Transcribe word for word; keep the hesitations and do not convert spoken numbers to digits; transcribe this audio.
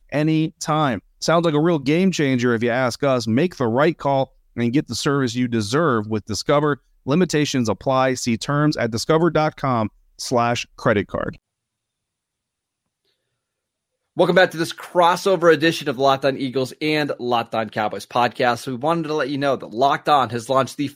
any time. Sounds like a real game changer if you ask us. Make the right call and get the service you deserve with Discover. Limitations apply. See terms at discover.com slash credit card. Welcome back to this crossover edition of Locked On Eagles and Locked On Cowboys podcast. We wanted to let you know that Locked On has launched the